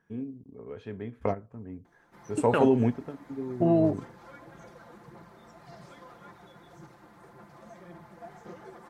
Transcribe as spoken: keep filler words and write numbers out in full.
Eu achei bem fraco também. O pessoal então, falou muito também do... O...